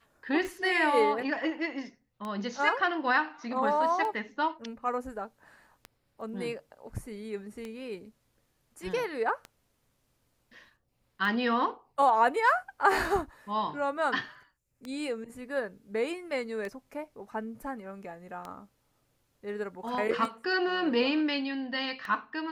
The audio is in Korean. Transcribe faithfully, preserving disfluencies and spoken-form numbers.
글쎄요. 혹시 이거 이 이 어 이제 어? 시작하는 거야? 지금 벌써 어? 시작됐어? 응, 바로 시작. 언니 응. 혹시 이 음식이 응. 찌개류야? 아니요. 어, 아니야? 어. 그러면 이 음식은 메인 메뉴에 속해? 뭐 반찬 이런 게 아니라 예를 들어 뭐 어, 갈비찜 뭐 가끔은 이런 거? 메인 메뉴인데 가끔은